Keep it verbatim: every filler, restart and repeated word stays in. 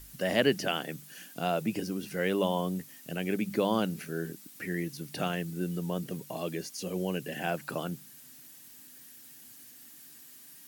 ahead of time uh, because it was very long, and I'm going to be gone for periods of time in the month of August, so I wanted to have con.